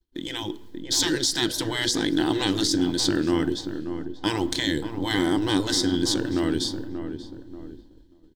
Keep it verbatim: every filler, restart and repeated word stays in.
you know, certain steps to where it's like, no, I'm not listening to certain artists. I don't care where I'm not listening to certain artists.